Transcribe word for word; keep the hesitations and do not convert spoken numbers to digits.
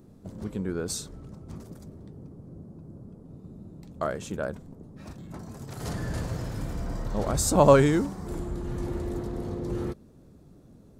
We can do this. Alright, she died. Oh, I saw you.